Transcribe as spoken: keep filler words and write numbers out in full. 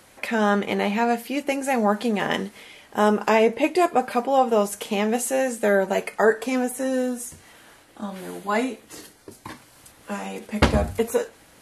come and I have a few things I'm working on. Um, I picked up a couple of those canvases. They're like art canvases. Um, they're white. I picked up, it's a,